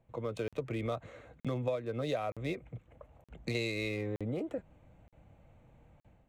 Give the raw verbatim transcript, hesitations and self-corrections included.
come ho già detto prima, non voglio annoiarvi e niente.